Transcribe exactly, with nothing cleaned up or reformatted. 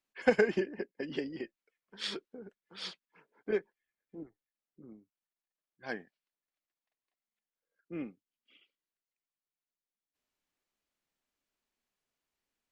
いえいえ。で、うん、うん、はい、うん。